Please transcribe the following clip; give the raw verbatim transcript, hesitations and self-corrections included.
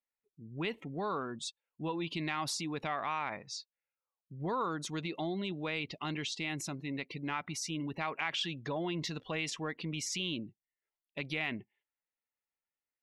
with words what we can now see with our eyes. Words were the only way to understand something that could not be seen without actually going to the place where it can be seen. Again,